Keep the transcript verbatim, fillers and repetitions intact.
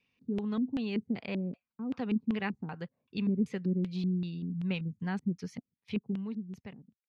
que eu não conheça é altamente engraçada e merecedora de memes nas redes sociais. Fico muito desesperada.